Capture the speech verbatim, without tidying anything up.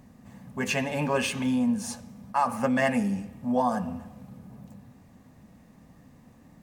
which in English means of the many, one.